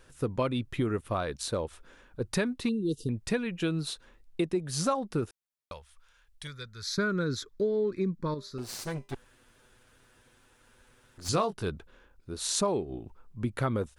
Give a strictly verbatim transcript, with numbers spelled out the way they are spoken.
The body purify itself. Attempting with intelligence, it exalteth itself. To the discerners all impulses sanctify. Exalted, the soul becometh